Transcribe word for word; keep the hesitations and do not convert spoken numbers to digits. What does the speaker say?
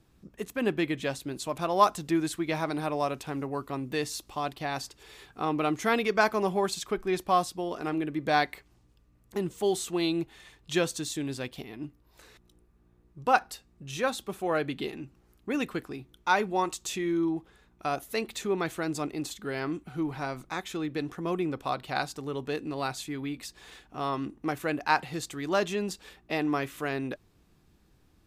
it's been a big adjustment. So I've had a lot to do this week. I haven't had a lot of time to work on this podcast, um, but I'm trying to get back on the horse as quickly as possible, and I'm going to be back in full swing just as soon as I can. But just before I begin, really quickly, I want to uh, thank two of my friends on Instagram who have actually been promoting the podcast a little bit in the last few weeks. Um, my friend at History Legends and my friend